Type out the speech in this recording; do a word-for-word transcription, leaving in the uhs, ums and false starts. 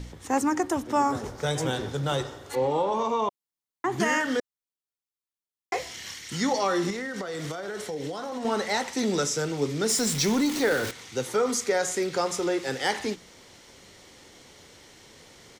אז מה כתוב פה? Thanks, man. Good night. Oh! You are hereby invited for one-on-one acting lesson with Missus Judy Kerr, the film's casting consulate and acting...